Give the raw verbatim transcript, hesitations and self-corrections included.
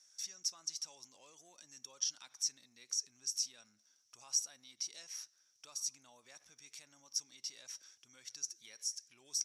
vierundzwanzigtausend Euro in den deutschen Aktienindex investieren. Du hast einen E T F, du hast die genaue Wertpapierkennnummer zum E T F, du möchtest jetzt loslegen.